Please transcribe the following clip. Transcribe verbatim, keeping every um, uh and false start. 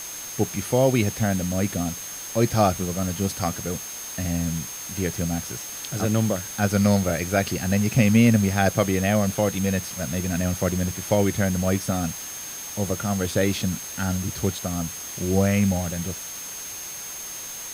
But before we had turned the mic on, I thought we were going to just talk about um, V R two Maxes. As a number. As a number, exactly. And then you came in and we had probably an hour and forty minutes, well, maybe not an hour and forty minutes before we turned the mics on, over conversation, and we touched on way more than just